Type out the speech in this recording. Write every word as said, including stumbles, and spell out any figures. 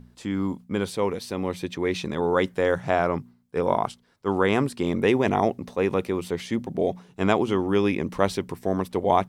to Minnesota, similar situation. They were right there, had them, they lost. The Rams game, they went out and played like it was their Super Bowl, and that was a really impressive performance to watch.